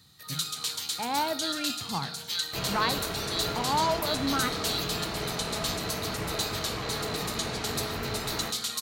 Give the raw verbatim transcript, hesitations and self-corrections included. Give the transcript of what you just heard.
Every part, right? All of my